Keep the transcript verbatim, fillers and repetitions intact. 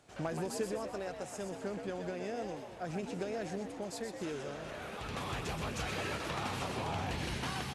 Mas você vê um atleta sendo campeão ganhando, a gente ganha junto com certeza, né?